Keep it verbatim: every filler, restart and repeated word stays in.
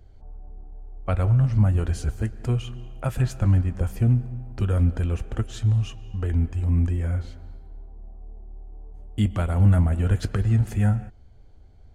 Para unos mayores efectos, haz esta meditación durante los próximos veintiún días. Y para una mayor experiencia,